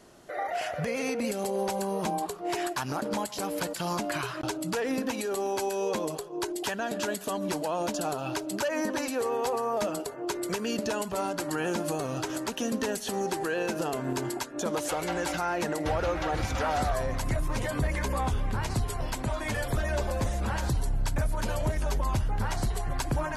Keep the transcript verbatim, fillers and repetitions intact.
Baby, oh, I'm not much of a talker. Baby, oh, can I drink from your water? Baby, oh, meet me down by the river. We can dance to the rhythm till the sun is high and the water runs dry. Yes, we can make it far. No need inflatable. That's what the ways are for.